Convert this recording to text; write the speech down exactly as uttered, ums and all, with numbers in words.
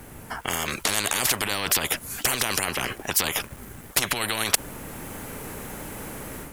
Um, and then after Bordeaux, it's like prime time, prime time. It's like people are going to